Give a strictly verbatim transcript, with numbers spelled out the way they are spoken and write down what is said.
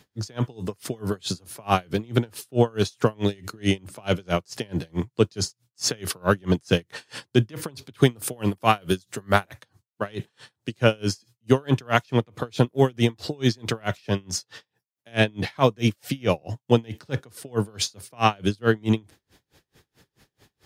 example of the four versus a five, and even if four is strongly agree and five is outstanding, let's just say for argument's sake, the difference between the four and the five is dramatic, right? Because your interaction with the person or the employee's interactions and how they feel when they click a four versus a five is very meaningful